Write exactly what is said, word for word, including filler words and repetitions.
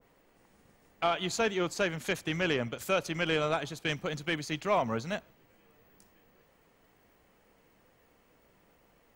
Uh, you say that you're saving fifty million, but thirty million of that is just being put into B B C Drama, isn't it?